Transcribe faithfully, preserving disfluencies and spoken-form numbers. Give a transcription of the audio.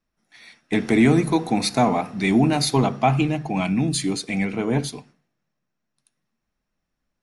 El periódico constaba de una sola página con anuncios en el reverso.